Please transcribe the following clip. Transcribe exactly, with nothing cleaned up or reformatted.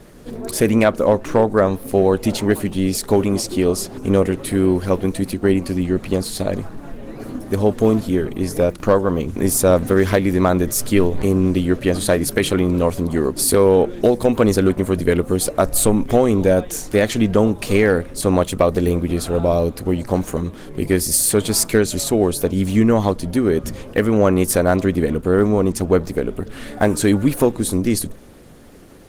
setting up our program for teaching refugees coding skills in order to help them to integrate into the European society. The whole point here is that programming is a very highly demanded skill in the European society, especially in Northern Europe. So all companies are looking for developers at some point that they actually don't care so much about the languages or about where you come from, because it's such a scarce resource that if you know how to do it, everyone needs an Android developer, everyone needs a web developer. And so if we focus on this,